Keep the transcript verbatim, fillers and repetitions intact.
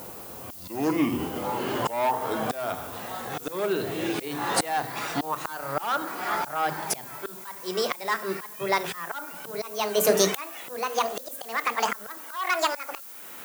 Zulqa'dah, Zulhijjah, Muharram, Rajab. Empat ini adalah empat bulan haram, bulan yang disucikan, bulan yang diistimewakan oleh Allah. Orang yang melakukan